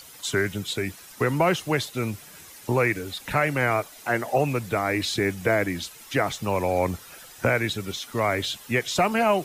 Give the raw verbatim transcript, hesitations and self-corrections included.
insurgency, where most Western leaders came out and on the day said that is just not on, that is a disgrace. Yet somehow